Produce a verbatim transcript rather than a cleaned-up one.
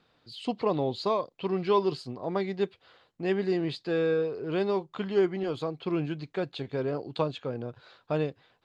Supra'n olsa turuncu alırsın ama gidip ne bileyim işte Renault Clio'ya biniyorsan turuncu dikkat çeker ya, utanç kaynağı. Hani